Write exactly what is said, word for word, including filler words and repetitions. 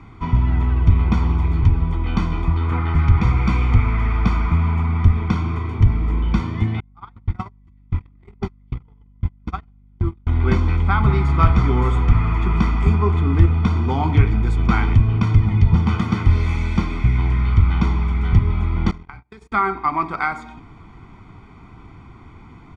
Families like yours to be able to live longer in this planet. At this time, I want to ask you,